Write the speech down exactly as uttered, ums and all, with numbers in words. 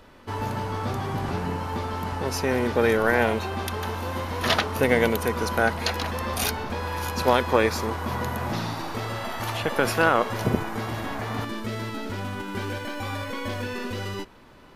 I don't see anybody around. I think I'm gonna take this back to my place and check this out.